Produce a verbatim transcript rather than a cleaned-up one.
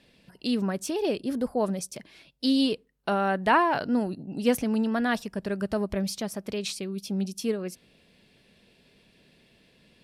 и в материи, и в духовности. И э, да, ну, если мы не монахи, которые готовы прямо сейчас отречься и уйти медитировать,